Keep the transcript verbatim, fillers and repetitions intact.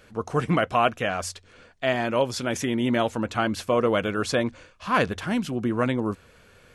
recording my podcast, and all of a sudden I see an email from a Times photo editor saying, "Hi, the Times will be running a review."